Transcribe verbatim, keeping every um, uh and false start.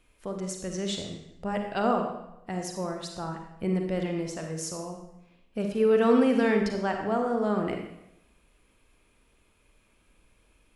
for disposition. But oh, as Horace thought, in the bitterness of his soul, if he would only learn to let well alone it.